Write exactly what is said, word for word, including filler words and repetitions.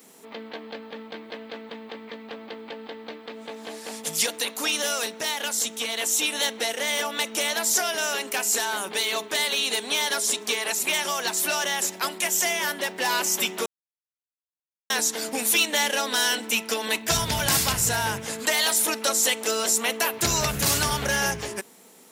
Yo te cuido el perro, si quieres ir de perreo me quedo solo en casa. Veo peli de miedo, si quieres riego las flores, aunque sean de plástico. Un fin de romántico, me como la pasa de los frutos secos, me tatúo tu nombre